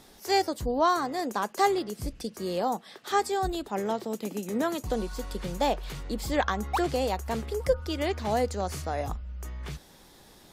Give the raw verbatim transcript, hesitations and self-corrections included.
에서 좋아하는 나탈리 립스틱이에요. 하지연이 발라서 되게 유명했던 립스틱인데 입술 안쪽에 약간 핑크기를 더해주었어요.